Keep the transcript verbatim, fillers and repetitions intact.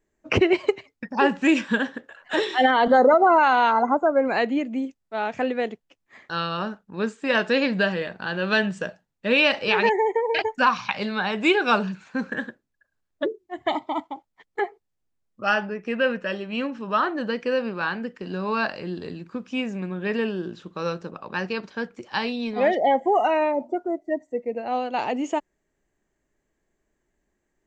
اوكي. بتحسيها؟ انا هجربها على حسب المقادير دي، فخلي بالك. اه بصي هتروحي في داهية، انا بنسى. هي يعني صح، المقادير غلط. بعد كده بتقلبيهم في بعض، ده كده بيبقى عندك اللي هو ال- الكوكيز من غير الشوكولاتة بقى. وبعد كده بتحطي اي نوع. آه، فوق شوكليت شيبس كده. اه لا دي سهله.